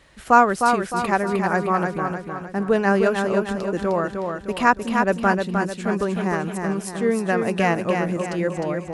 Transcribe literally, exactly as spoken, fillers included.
Flowers, too, from Katerina Ivanovna, and when Alyosha opened the door, the captain had a bunch in his trembling hands and was strewing them again over his dear boy.